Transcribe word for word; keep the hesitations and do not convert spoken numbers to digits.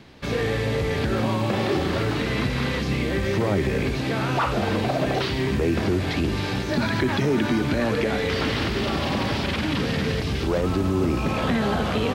Friday, May thirteenth. Not a good day to be a bad guy. Brandon Lee. I love you.